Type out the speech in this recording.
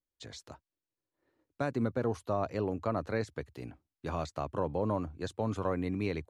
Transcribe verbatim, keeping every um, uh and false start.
Päätimme perustaa Ellun Kanat Respektin ja haastaa pro bonon ja sponsoroinnin mielikuvia